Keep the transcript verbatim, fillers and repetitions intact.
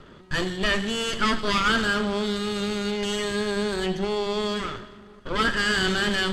الذي أطعمهم من جوع وآمنهم